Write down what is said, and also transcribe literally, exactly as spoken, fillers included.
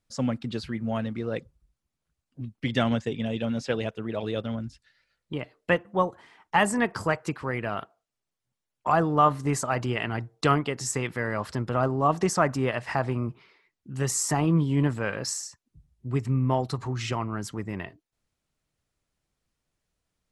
someone can just read one and be like, be done with it. You know, you don't necessarily have to read all the other ones. Yeah. But well, as an eclectic reader, I love this idea, and I don't get to see it very often, but I love this idea of having the same universe with multiple genres within it.